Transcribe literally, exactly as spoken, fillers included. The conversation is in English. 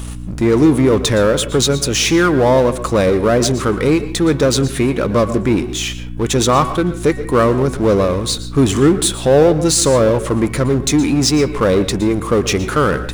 The alluvial terrace presents a sheer wall of clay rising from eight to a dozen feet above the beach, which is often thick-grown with willows, whose roots hold the soil from becoming too easy a prey to the encroaching current.